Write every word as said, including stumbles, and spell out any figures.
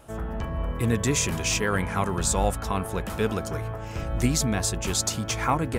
In addition to sharing how to resolve conflict biblically, these messages teach how to get